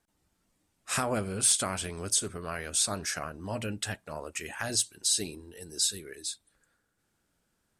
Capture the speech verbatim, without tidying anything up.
However, starting with Super Mario Sunshine, modern technology has been seen in the series.